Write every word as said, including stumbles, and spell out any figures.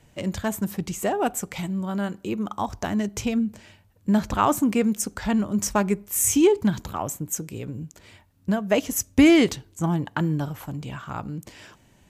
Interessen für dich selber zu kennen, sondern eben auch deine Themen nach draußen geben zu können und zwar gezielt nach draußen zu geben. Ne, welches Bild sollen andere von dir haben?